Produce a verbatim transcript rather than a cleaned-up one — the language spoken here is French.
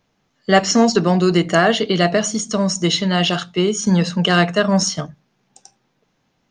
L'absence de bandeaux d'étage et la persistance des chaînages harpés signent son caractère ancien.